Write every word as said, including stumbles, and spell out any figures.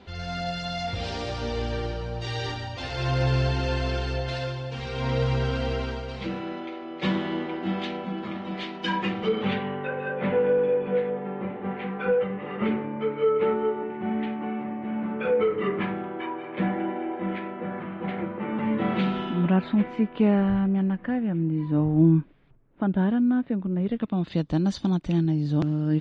Sontsika mianakavy amin'izao fandaharana fiangonana iraka mpamifiadana sy fanantenana izao